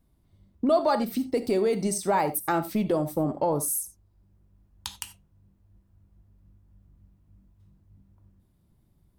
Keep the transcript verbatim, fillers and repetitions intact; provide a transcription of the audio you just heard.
Nobody fit take away dis rights and freedom from us.